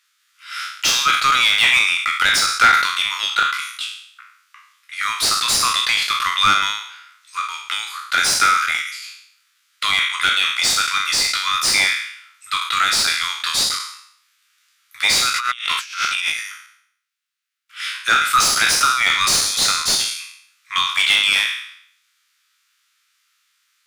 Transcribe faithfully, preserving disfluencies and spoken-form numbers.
Človek, ktorý je nevinný, by predsa takto nemohol trpieť. Job sa dostal do týchto problémov, lebo Boh trestá hriech. To je podľa mňa vysvetlenie situácie, do ktorej sa Job dostal. Vysvetlenie to však nie je. Elifaz predstavuje hlas skúsenosti. Mal videnie,